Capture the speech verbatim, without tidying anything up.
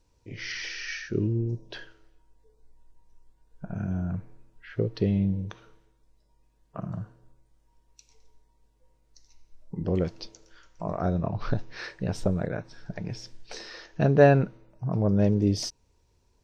shoot uh, shooting uh, bullet, or I don't know. Yeah, something like that, I guess. And then I'm gonna name these